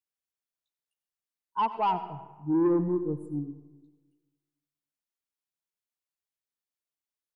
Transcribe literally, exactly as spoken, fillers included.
Akwa akwa dị n'elu osimiri.